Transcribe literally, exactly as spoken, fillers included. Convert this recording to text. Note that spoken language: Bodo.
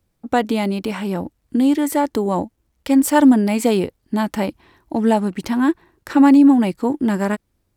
कापाडियानि देहायाव नैरोजा द'आव केन्सार मोननाय जायो, नाथाय अब्लाबो बिथाङा खामानि मावनायखौ नागाराखै।